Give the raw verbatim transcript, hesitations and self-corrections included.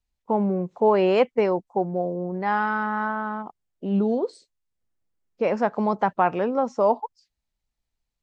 como un cohete o como una luz, que, o sea, como taparles los ojos.